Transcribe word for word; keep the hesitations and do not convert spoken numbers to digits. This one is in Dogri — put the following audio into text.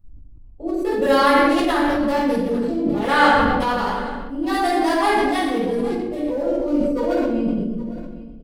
उस ब्रांड ने नाटक का निर्देशन बड़ा अद्भुत था। इ'यां लगदा हा जि'यां निर्देशक ते कोल कोई सोच नहीं थी।